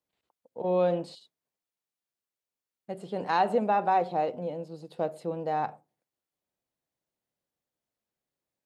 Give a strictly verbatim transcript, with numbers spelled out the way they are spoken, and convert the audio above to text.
Und als ich in Asien war, war ich halt nie in so Situationen, da